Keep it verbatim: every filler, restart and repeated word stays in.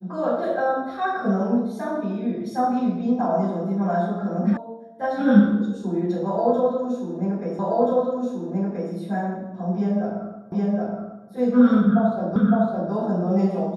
个对，嗯，它可能相比于相比于冰岛那种地方来说，可能它但是它并嗯，不是属于整个欧洲都是属于那个北欧洲都是属于那个北极圈旁边的边的，所以就会遇到嗯，很多遇到很多很多那种